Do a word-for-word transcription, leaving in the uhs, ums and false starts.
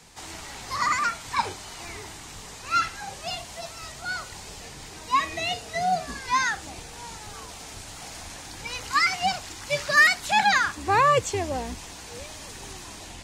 Бачила.